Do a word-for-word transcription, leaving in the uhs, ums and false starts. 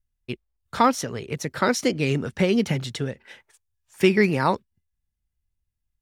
it constantly. It's a constant game of paying attention to it, figuring out